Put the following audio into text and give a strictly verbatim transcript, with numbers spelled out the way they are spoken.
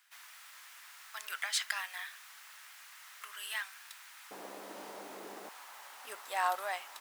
วันหยุดราชการนะรู้หรือยังหยุดยาวด้วย